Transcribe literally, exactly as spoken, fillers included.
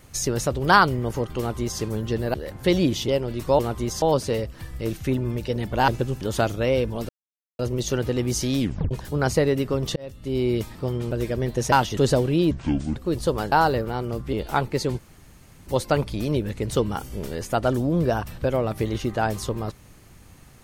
È stato un anno fortunatissimo in generale, felici, pieno di cose, il film Miche ne Prate, tutto Sanremo, la trasmissione televisiva, una serie di concerti con praticamente tutto esaurito, per cui insomma è un anno più, anche se un po' stanchini perché insomma è stata lunga, però la felicità insomma